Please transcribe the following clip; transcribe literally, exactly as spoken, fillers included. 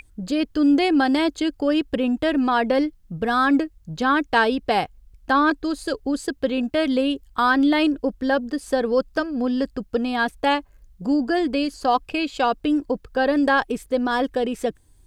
जे तुं'दे मनै च कोई प्रिंटर माडल, ब्रांड जां टाइप ऐ, तां तुस उस प्रिंटर लेई आनलाइन उपलब्ध सर्वोत्तम मुल्ल तुप्पने आस्तै गूगल दे सौखे शापिंग उपकरण दा इस्तेमाल करी सकदे ओ।